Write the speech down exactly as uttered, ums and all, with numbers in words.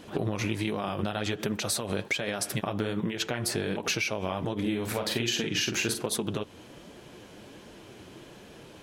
umożliwiła na razie tymczasowy przejazd, aby mieszkańcy Okrzyszowa mogli w łatwiejszy i szybszy sposób do